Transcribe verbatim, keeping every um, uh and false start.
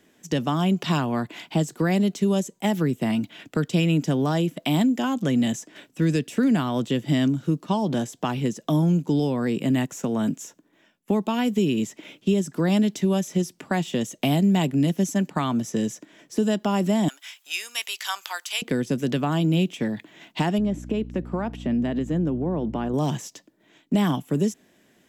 His divine power has granted to us everything pertaining to life and godliness through the true knowledge of Him who called us by His own glory and excellence. For by these He has granted to us His precious and magnificent promises, so that by them you may become partakers of the divine nature, having escaped the corruption that is in the world by lust. Now, for this